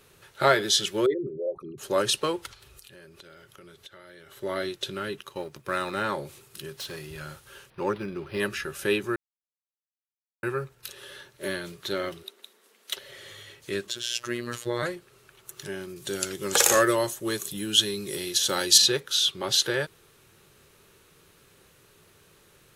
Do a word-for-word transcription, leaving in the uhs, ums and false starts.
Hi, this is William, and welcome to Fly Spoke. And I'm uh, going to tie a fly tonight called the brown owl. It's a uh, northern New Hampshire favorite river, and um, it's a streamer fly. And uh, I'm going to start off with using a size six mustad.